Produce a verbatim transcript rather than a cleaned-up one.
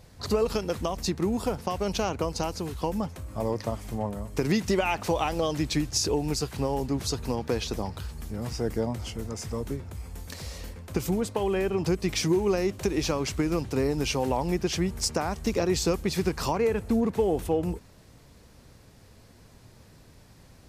Aktuell könnt ihr die Nazi brauchen. Fabian Schär, ganz herzlich willkommen. Hallo, danke mal. Ja. Der weite Weg von England in die Schweiz unter sich genommen und auf sich genommen. Besten Dank. Ja, sehr gerne. Schön, dass ich da bin. Der Fußballlehrer und heutige Schulleiter ist als Spieler und Trainer schon lange in der Schweiz tätig. Er ist so etwas wie der Karriereturbo vom